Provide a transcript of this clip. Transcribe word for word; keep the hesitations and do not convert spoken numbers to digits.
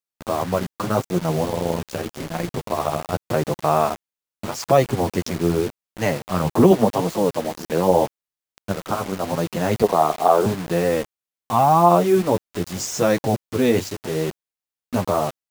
あんまりクラブなものじゃいけないとかあったりとか、スパイクも結局ね、あのグローブも多分そうだと思うんですけど、なんかカラフルなものいけないとかあるんで、ああいうのって実際こうプレイしてて、なんか